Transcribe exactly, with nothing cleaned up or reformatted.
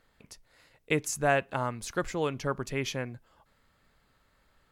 It's that um, scriptural interpretation